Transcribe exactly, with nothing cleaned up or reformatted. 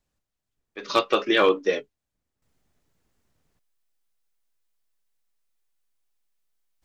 بتخطط ليها قدام.